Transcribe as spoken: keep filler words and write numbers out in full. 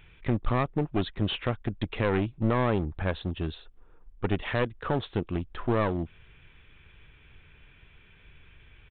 compartment was constructed to carry nine passengers, but it had constantly twelve.